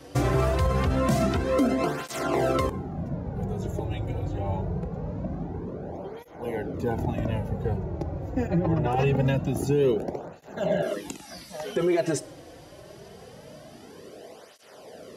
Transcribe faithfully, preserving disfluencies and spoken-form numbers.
Those are flamingos, y'all. We are definitely in Africa. We're not even at the zoo. Then we got this